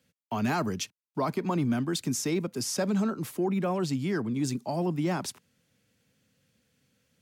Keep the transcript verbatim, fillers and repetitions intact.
On average, Rocket Money members can save up to seven hundred forty dollars a year when using all of the app's